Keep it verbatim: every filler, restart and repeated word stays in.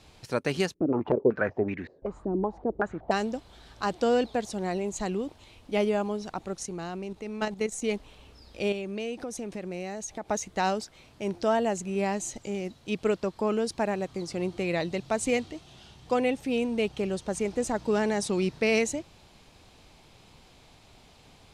Estrategias para luchar contra este virus. Estamos capacitando a todo el personal en salud. Ya llevamos aproximadamente más de cien eh, médicos y enfermeras capacitados en todas las guías eh, y protocolos para la atención integral del paciente, con el fin de que los pacientes acudan a su I P S